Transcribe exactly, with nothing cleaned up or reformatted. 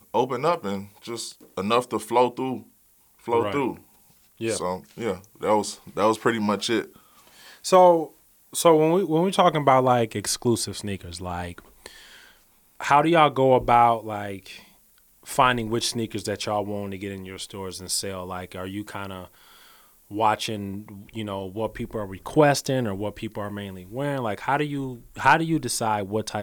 open up and just enough to flow through, flow right. through. Yeah. So yeah, that was that was pretty much it. So so when we when we're talking about like exclusive sneakers, like how do y'all go about like finding which sneakers that y'all want to get in your stores and sell? Like, are you kind of watching, you know, what people are requesting or what people are mainly wearing? Like, how do you how do you decide what type